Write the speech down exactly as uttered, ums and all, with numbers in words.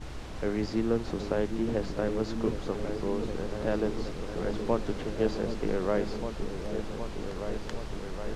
A resilient society has diverse groups of peoples and talents that respond to changes as they arise.